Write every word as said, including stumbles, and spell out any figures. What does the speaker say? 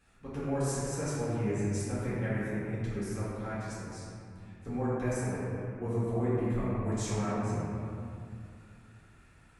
But the more successful he is in stuffing everything into his self-consciousness, the more desolate will the void become which surrounds him.